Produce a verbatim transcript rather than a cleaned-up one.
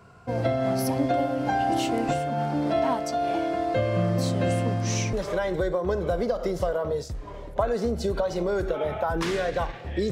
我三个月是吃素的，大姐吃素食。Näinud võib-olla mõnda videot Instagramis. paljusid sihuke asi mõjutab, et ta on nii-öelda